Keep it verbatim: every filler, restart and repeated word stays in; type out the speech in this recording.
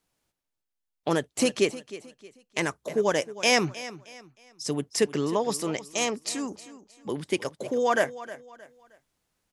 on a ticket and a quarter M. So we took a loss on the M too, but we take a quarter.